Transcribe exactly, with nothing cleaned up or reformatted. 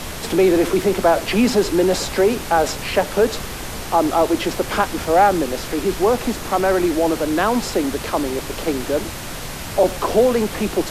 to me that if we think about Jesus' ministry as shepherd, um, uh, which is the pattern for our ministry, his work is primarily one of announcing the coming of the kingdom, of calling people to